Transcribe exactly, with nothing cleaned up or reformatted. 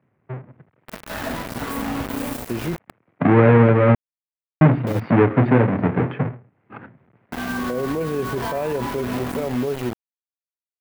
C'est juste. Ouais, ouais, ouais. S'il a poussé là dans sa tête, tu vois. Euh, moi j'ai fait pareil un peu avec mon père, moi j'ai